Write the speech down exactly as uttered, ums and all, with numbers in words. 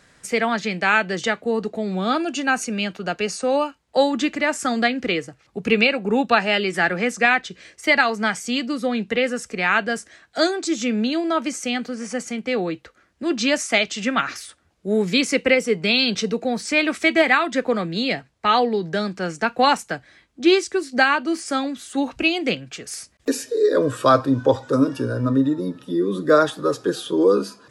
Serão agendadas de acordo com o ano de nascimento da pessoa ou de criação da empresa. O primeiro grupo a realizar o resgate será os nascidos ou empresas criadas antes de mil novecentos e sessenta e oito, no dia sete de março. O vice-presidente do Conselho Federal de Economia, Paulo Dantas da Costa, diz que os dados são surpreendentes. Esse é um fato importante, né, na medida em que os gastos das pessoas